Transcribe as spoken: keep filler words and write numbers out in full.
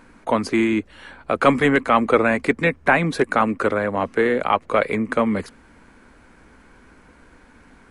कौन सी कंपनी में काम कर रहे हैं, कितने टाइम से काम कर रहे हैं वहाँ पे, आपका इनकम